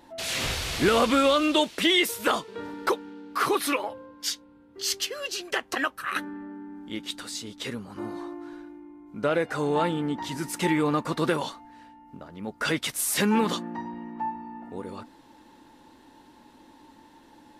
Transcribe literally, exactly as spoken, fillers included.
ラブ&ピースだ。こ、コスロち、地球人だったのか。生きとし生ける者を誰かを安易に傷つけるようなことでは何も解決せんのだ。俺は